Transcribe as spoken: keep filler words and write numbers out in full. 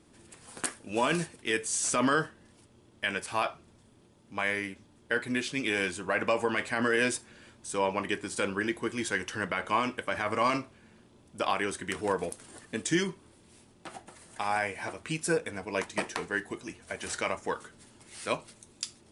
One, it's summer and it's hot. My air conditioning is right above where my camera is, so I want to get this done really quickly so I can turn it back on. If I have it on, the audio is going to be horrible. And two, I have a pizza and I would like to get to it very quickly. I just got off work. So,